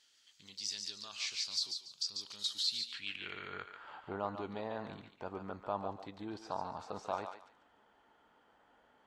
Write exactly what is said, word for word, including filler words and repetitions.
une dizaine de marches sans, sans aucun souci, puis le, le lendemain, ils ne peuvent même pas monter deux sans, sans s'arrêter.